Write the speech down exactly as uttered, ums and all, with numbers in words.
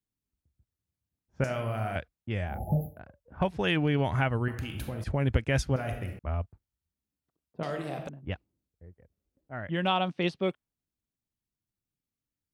So, uh, yeah. Hopefully we won't have a repeat in twenty twenty, but guess what I think, Bob? It's already happening. Yeah. Very good. All right. You're not on Facebook?